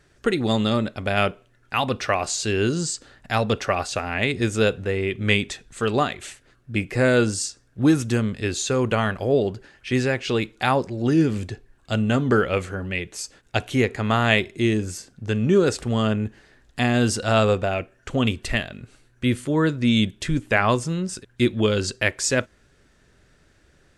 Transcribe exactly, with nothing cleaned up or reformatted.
pretty well known about albatrosses, albatrossi, is that they mate for life. Because Wisdom is so darn old, she's actually outlived a number of her mates. Akia Kamai is the newest one as of about twenty ten. Before the two thousands, it was accepted